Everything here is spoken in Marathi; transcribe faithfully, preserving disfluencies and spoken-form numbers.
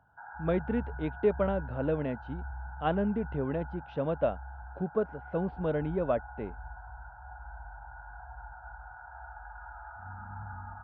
मैत्रीत एकटेपणा घालवण्याची, आनंदी ठेवण्याची क्षमता खूपच संस्मरणीय वाटते.